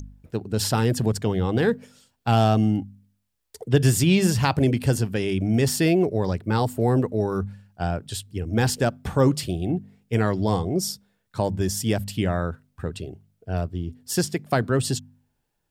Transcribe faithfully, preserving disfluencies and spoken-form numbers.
the, the science of what's going on there. Um, the disease is happening because of a missing or like malformed or uh, just you know messed up protein in our lungs called the C F T R protein, uh, the cystic fibrosis